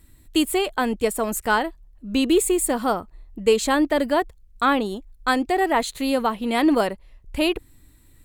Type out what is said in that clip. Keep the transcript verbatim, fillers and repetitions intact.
तिचे अंत्यसंस्कार बीबीसीसह देशांतर्गत आणि आंतरराष्ट्रीय वाहिन्यांवर थेट